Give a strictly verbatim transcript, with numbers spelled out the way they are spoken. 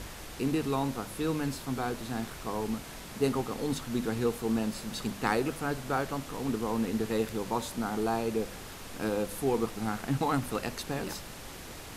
in dit land waar veel mensen van buiten zijn gekomen. Ik denk ook aan ons gebied waar heel veel mensen misschien tijdelijk vanuit het buitenland komen. Er wonen in de regio Wassenaar, Leiden, uh, Voorburg, Den Haag enorm veel expats. Ja.